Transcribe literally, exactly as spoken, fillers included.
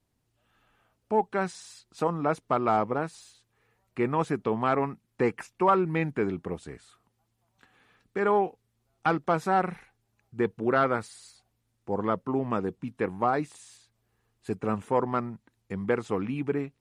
Pocas son las palabras que no se tomaron textualmente del proceso. Pero al pasar depuradas por la pluma de Peter Weiss, se transforman en verso libre